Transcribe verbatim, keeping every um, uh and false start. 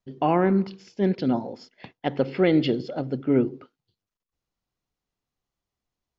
armed sentinels at the fringes of the group.